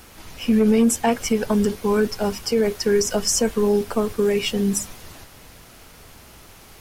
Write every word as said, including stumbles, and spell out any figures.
He remains active on the board of directors of several corporations.